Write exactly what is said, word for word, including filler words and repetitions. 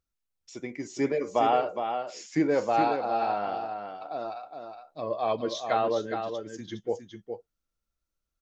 Você tem que se levar, se levar, se levar, se levar a, a, a, a, a uma a, escala, a uma escala né, de, de, de, de, de